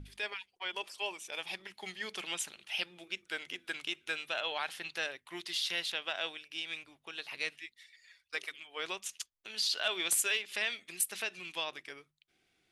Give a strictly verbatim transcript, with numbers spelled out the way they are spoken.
مش بتابع الموبايلات خالص. انا بحب الكمبيوتر مثلا، بحبه جدا جدا جدا بقى، وعارف انت كروت الشاشة بقى والجيمنج وكل الحاجات دي. لكن الموبايلات مش قوي، بس ايه فاهم، بنستفاد من بعض كده.